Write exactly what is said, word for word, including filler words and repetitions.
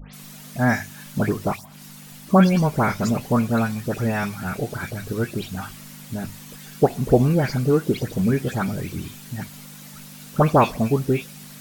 อ่ามาดูต่อข้อนี้มาฝากสำหรับคนกำลังจะพยายามหาโอกาสทางธุรกิจเนาะนะผมผมอยากทำธุรกิจแต่ผมไม่รู้จะทำอะไรดีนะคำตอบของคุณปิ๊ก